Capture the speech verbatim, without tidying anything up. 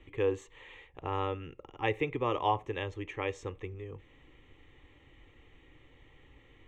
because um, I think about it often as we try something new.